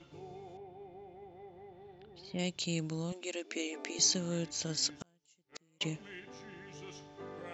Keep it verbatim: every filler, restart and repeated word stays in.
Всякие блогеры переписываются с а четыре.